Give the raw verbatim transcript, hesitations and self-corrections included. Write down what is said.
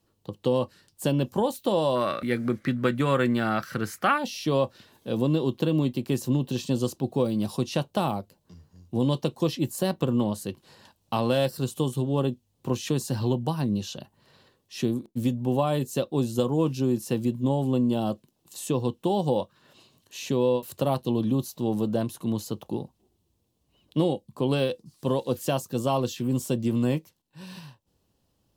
Тобто це не просто якби підбадьорення Христа, що вони отримують якесь внутрішнє заспокоєння. Хоча так, воно також і це приносить. Але Христос говорить про щось глобальніше, що відбувається, ось зароджується відновлення всього того, що втратило людство в Едемському садку. Ну, коли про Отця сказали, що він садівник,